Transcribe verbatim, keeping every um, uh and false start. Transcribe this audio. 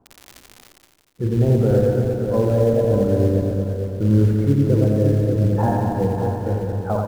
His neighbors, Ole and Emily, remove peak delays and patented for help.